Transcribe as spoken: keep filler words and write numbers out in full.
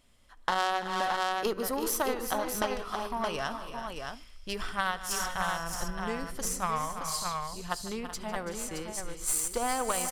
Um, it was also uh, made higher. You had um, a new facade, you had new terraces, stairways